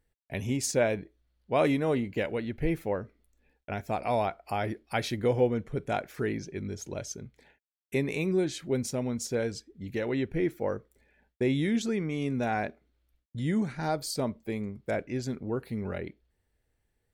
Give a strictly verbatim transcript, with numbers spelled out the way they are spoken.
And he said, well, you know, you get what you pay for. And I thought, oh, I, I, I should go home and put that phrase in this lesson. In English, when someone says you get what you pay for, they usually mean that you have something that isn't working right.